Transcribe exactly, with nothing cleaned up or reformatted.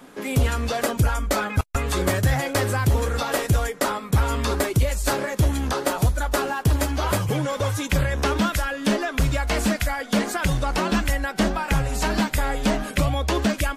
Guiñando en un plan, pam, pam. Si me dejen esa curva le doy pam, pam. Tu belleza retumba, la otra pa' la tumba. Uno, dos y tres, vamos a darle la envidia que se calle. Saludo a toda la nena que paraliza en la calle. Como tú te llamas.